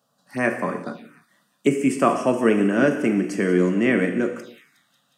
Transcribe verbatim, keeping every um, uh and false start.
hair fibre. If you start hovering an earthing material near it, look,